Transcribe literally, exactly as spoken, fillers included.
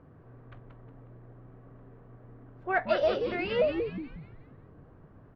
Four eight eight three.